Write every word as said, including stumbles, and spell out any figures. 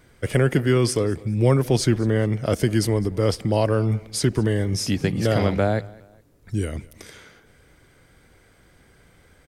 Henry Cavill is a wonderful Superman. I think he's one of the best modern Supermans. Do you think he's now. coming back? Yeah.